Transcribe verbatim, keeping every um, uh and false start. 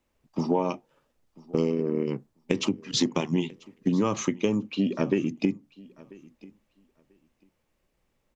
pouvoir euh, être plus épanoui. L'Union africaine qui avait été